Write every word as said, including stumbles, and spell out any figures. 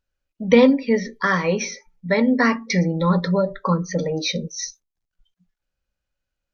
Then his eyes went back to the northward constellations.